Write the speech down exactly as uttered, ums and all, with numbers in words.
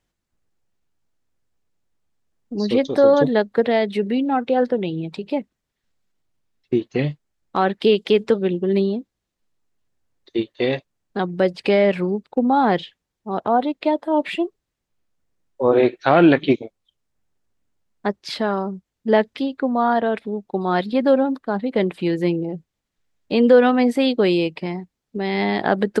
मुझे सोचो तो सोचो। लग रहा है जुबिन नौटियाल तो नहीं है, ठीक है। ठीक है। और के के तो बिल्कुल नहीं है। ठीक है। अब बच गए रूप कुमार। और और एक क्या था ऑप्शन? और एक था लकी का। अच्छा, लकी कुमार और रूप कुमार, ये दोनों काफी कंफ्यूजिंग है। इन दोनों में से ही कोई एक है। मैं अब